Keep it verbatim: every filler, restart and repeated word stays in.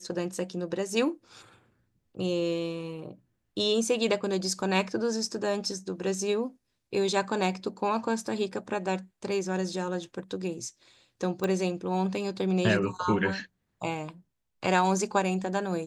estudantes aqui no Brasil. E, e em seguida, quando eu desconecto dos estudantes do Brasil, eu já conecto com a Costa Rica para dar três horas de aula de português. Então, por exemplo, ontem eu terminei É de dar loucura. aula, é, era onze e quarenta da noite.